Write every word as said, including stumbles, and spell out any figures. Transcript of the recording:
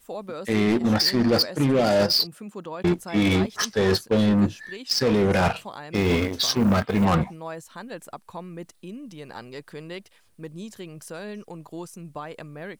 eh, unas islas privadas y ustedes pueden celebrar eh, su matrimonio. Neues Handelsabkommen mit Indien angekündigt, mit niedrigen Zöllen und großen Buy American